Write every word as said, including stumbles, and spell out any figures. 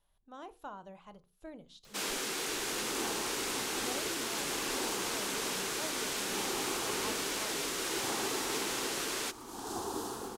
My father had it furnished.